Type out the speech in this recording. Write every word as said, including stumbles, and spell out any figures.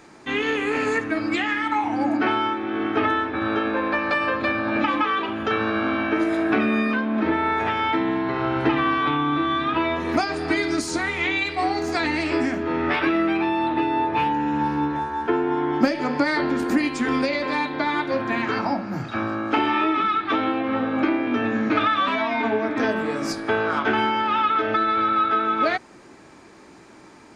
Make a Baptist preacher lay that Bible down. Y'all know what that is.